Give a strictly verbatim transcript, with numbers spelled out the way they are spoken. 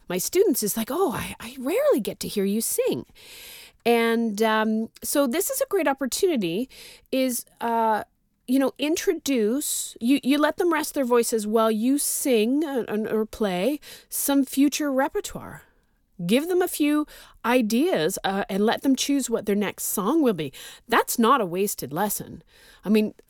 my students is like, oh, I, I rarely get to hear you sing. And um, so this is a great opportunity is, uh, you know, introduce, you, you let them rest their voices while you sing or play some future repertoire. Give them a few ideas uh, and let them choose what their next song will be. That's not a wasted lesson. I mean,